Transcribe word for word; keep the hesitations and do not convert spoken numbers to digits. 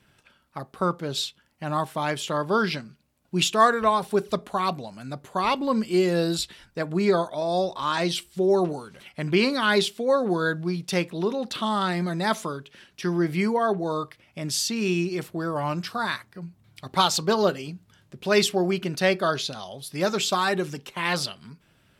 our purpose, and our five-star version. We started off with the problem, and the problem is that we are all eyes forward. And being eyes forward, we take little time and effort to review our work and see if we're on track. Our possibility, the place where we can take ourselves, the other side of the chasm,